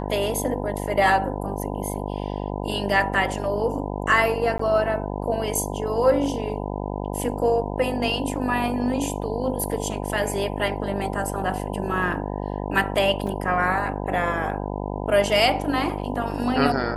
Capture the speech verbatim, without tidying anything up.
terça, depois do feriado, conseguisse engatar de novo. Aí agora, com esse de hoje, ficou pendente mais nos estudos que eu tinha que fazer para a implementação da, de uma, uma técnica lá para projeto, né? Então amanhã uhum.